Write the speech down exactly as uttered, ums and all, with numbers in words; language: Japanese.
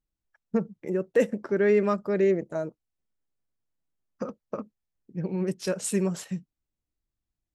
寄って狂いまくりみたいな。でもめっちゃすいません。